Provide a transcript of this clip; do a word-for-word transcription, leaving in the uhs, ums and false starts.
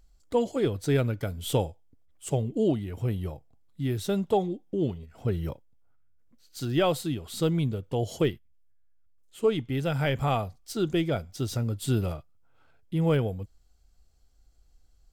都会有这样的感受，宠物也会有，野生动物也会有，只要是有生命的都会。所以别再害怕自卑感这三个字了，因为我们